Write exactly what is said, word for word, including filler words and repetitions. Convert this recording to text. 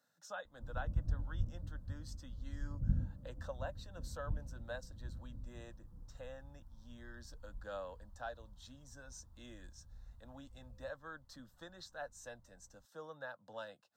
Excitement that I get to reintroduce to you a collection of sermons and messages we did ten years ago entitled Jesus Is. And we endeavored to finish that sentence, to fill in that blank